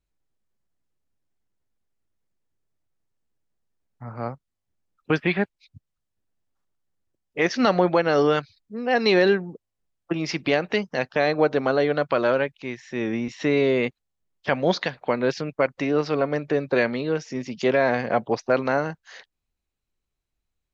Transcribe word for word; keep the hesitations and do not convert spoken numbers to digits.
Ajá. Pues fíjate, es una muy buena duda. A nivel principiante, acá en Guatemala hay una palabra que se dice chamusca, cuando es un partido solamente entre amigos, sin siquiera apostar nada.